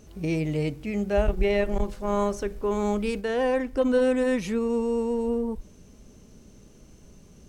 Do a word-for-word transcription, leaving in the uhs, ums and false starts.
Il est une barbière en France qu'on dit belle comme le jour.